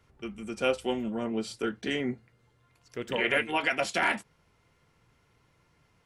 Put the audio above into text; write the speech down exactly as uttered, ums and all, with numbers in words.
The, the, the test one run was thirteen. Let's go to you didn't look at the stats.